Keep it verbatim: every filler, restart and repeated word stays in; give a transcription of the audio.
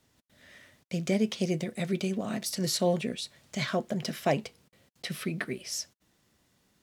They dedicated their everyday lives to the soldiers to help them to fight to free Greece.